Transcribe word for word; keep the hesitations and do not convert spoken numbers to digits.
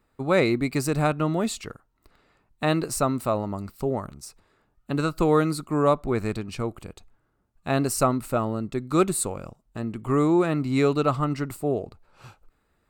away because it had no moisture. And some fell among thorns, and the thorns grew up with it and choked it. And some fell into good soil, and grew and yielded a hundredfold.